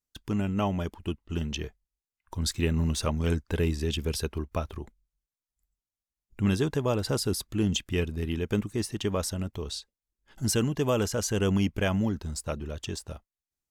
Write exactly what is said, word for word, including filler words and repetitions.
până n-au mai putut plânge, cum scrie în întâi Samuel treizeci, versetul patru. Dumnezeu te va lăsa să-ți plângi pierderile pentru că este ceva sănătos, însă nu te va lăsa să rămâi prea mult în stadiul acesta.